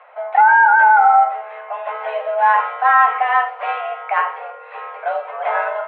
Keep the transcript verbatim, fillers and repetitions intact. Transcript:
Como cedo as facas se escassem, procurando